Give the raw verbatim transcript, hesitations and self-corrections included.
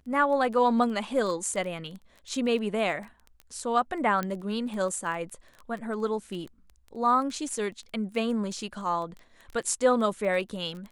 "Now will I go among the hills," said Annie. "She may be there." So up and down the green hillsides went her little feet. Long she searched, and vainly she called, but still no fairy came.